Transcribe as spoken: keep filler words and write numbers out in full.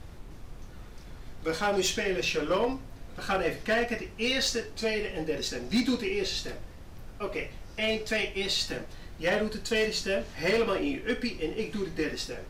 We gaan nu spelen Shalom. We gaan even kijken. De eerste, tweede en derde stem. Wie doet de eerste stem? Oké. Okay. één, twee, eerste stem. Jij doet de tweede stem. Helemaal in je uppie. En ik doe de derde stem.